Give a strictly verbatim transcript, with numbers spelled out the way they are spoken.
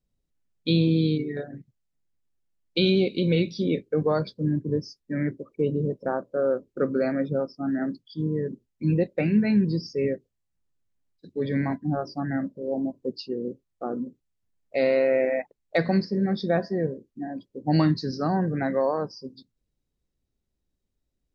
E, e, e meio que eu gosto muito desse filme porque ele retrata problemas de relacionamento que independem de ser, tipo, de uma- um relacionamento homoafetivo, sabe? É, é como se ele não estivesse, né, tipo, romantizando o negócio.